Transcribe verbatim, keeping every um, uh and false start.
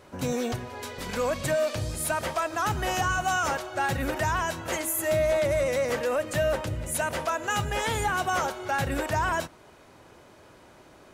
रोजो सपना में आवा तारू रात से, रोजो सपना में आवा तारू रात।